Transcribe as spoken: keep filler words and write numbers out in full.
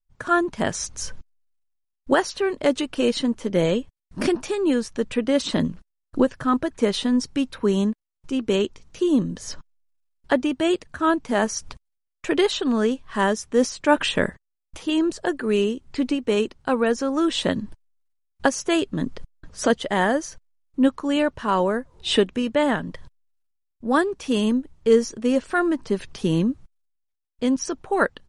contests. Western education today continues the tradition with competitions between debate teams. A debate contest traditionally has this structure. Teams agree to debate a resolution, a statement, such as nuclear power should be banned. One team is the affirmative team in support